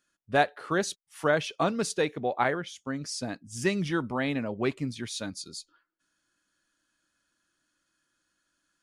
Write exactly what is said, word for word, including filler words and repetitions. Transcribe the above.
That crisp, fresh, unmistakable Irish Spring scent zings your brain and awakens your senses.